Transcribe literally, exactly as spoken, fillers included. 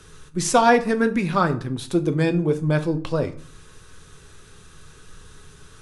Beside him and behind him stood the men with metal plate.